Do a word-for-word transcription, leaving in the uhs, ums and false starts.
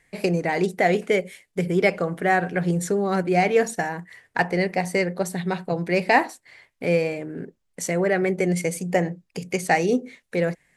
generalista, ¿viste? Desde ir a comprar los insumos diarios a, a tener que hacer cosas más complejas. Em, seguramente necesitan que estés ahí, pero